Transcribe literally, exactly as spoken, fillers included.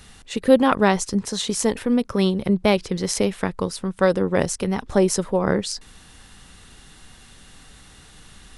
She could not rest until she sent for McLean and begged him to save Freckles from further risk in that place of horrors.